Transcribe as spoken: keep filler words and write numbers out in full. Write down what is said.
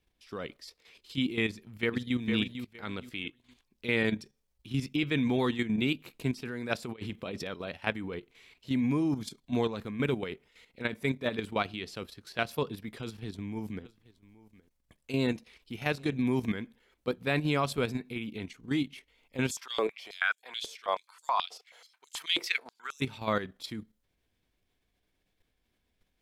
strikes. He is very unique very, very, on the feet, and he's even more unique considering that's the way he fights at light heavyweight. He moves more like a middleweight, and I think that is why he is so successful, is because of his movement. And he has good movement, but then he also has an eighty-inch reach and a strong jab and a strong cross, which makes it really hard to